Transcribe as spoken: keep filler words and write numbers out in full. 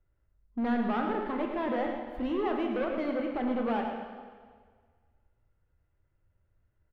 நான் வாங்குற கடைக்காரர் ஃப்ரீயாவே டோர் டெலிவரி பண்ணிடுவார்.